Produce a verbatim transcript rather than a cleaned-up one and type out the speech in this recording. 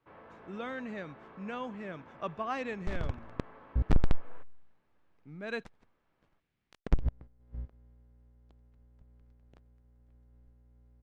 Learn Him, know Him, abide in Him. Meditate.